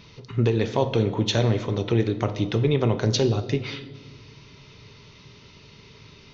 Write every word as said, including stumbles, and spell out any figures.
delle foto in cui c'erano i fondatori del partito venivano cancellati